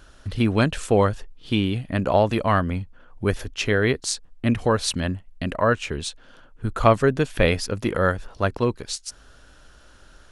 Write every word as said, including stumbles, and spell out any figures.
And he went forth, he and all the army, with chariots and horsemen and archers, who covered the face of the earth like locusts.